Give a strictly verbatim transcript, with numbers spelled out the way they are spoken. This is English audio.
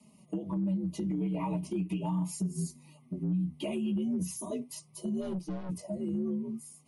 augmented reality glasses, we gain insight to the details.